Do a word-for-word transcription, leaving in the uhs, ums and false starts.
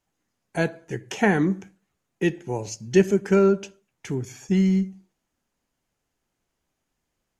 At the camp it was difficult to see